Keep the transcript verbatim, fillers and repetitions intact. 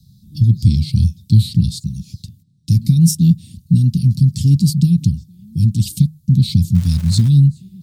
europäischer Geschlossenheit. Der Kanzler nannte ein konkretes Datum, wo endlich Fakten geschaffen werden sollen,